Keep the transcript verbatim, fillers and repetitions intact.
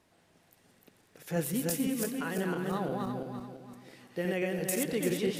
versieht sie mit einem Raum. Denn er erzählt die Geschichte